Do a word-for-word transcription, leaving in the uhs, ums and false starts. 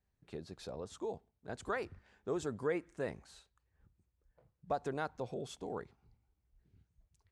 kids excel at school. That's great. Those are great things. But they're not the whole story.